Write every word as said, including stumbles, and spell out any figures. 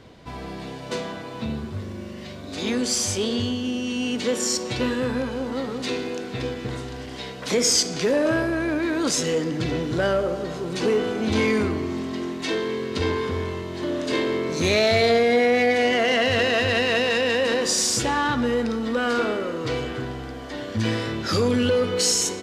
You see this girl, this girl's in love with you. Yes, I'm in love. Who looks